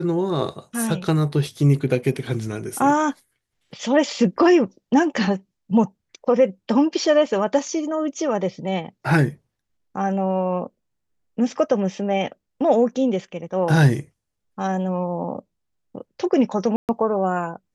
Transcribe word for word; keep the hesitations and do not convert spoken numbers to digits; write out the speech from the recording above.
のは、はい。魚とひき肉だけって感じなんですね。ああ、それすっごい、なんか、もう、これ、ドンピシャです。私のうちはですね、はい。あの、息子と娘も大きいんですけれど、はい。あの、特に子供の頃は、